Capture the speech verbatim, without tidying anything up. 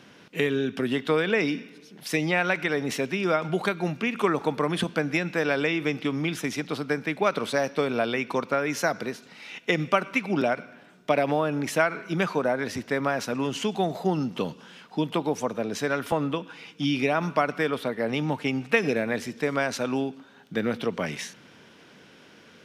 El proyecto de ley señala que la iniciativa busca cumplir con los compromisos pendientes de la ley veintiún mil seiscientos setenta y cuatro, o sea, esto es la ley corta de ISAPRES, en particular para modernizar y mejorar el sistema de salud en su conjunto, junto con fortalecer al fondo y gran parte de los organismos que integran el sistema de salud de nuestro país.